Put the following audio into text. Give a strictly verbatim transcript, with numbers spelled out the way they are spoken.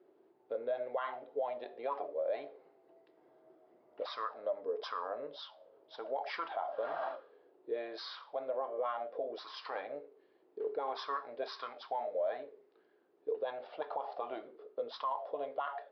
and then wind, wind it the other way a certain number of turns. So what should happen is when the rubber band pulls the string, it'll go a certain distance one way, it'll then flick off the loop and start pulling back